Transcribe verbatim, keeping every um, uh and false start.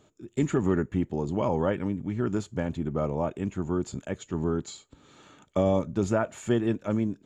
introverted people as well, right? I mean, we hear this bantied about a lot, introverts and extroverts. Uh, does that fit in? I mean,